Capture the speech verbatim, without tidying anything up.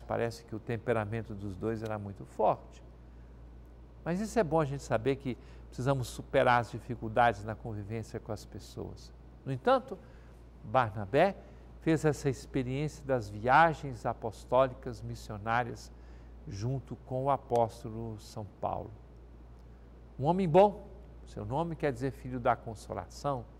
Parece que o temperamento dos dois era muito forte. Mas isso é bom a gente saber que precisamos superar as dificuldades na convivência com as pessoas. No entanto, Barnabé fez essa experiência das viagens apostólicas missionárias junto com o apóstolo São Paulo. Um homem bom, seu nome quer dizer filho da consolação,